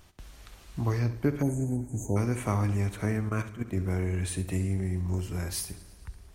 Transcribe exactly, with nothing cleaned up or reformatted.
باید بپذیریم که شاهد فعالیتهای محدودی برای رسیدگی به این موضوع هستیم.